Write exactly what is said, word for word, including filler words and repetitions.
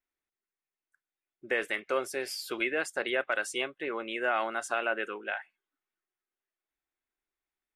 Desde entonces, su vida estaría para siempre unida a una sala de doblaje.